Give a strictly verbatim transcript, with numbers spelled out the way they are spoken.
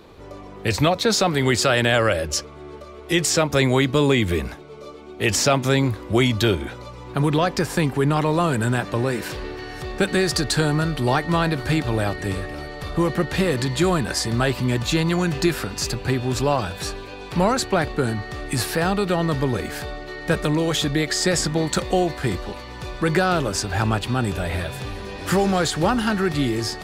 It's not just something we say in our ads. It's something we believe in. It's something we do. And would like to think we're not alone in that belief. That there's determined, like-minded people out there who are prepared to join us in making a genuine difference to people's lives. Maurice Blackburn is founded on the belief that the law should be accessible to all people, regardless of how much money they have. For almost one hundred years,